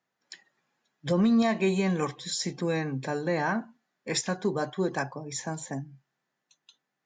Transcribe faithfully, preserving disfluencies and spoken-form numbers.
Domina gehien lortu zituen taldea Estatu Batuetakoa izan zen.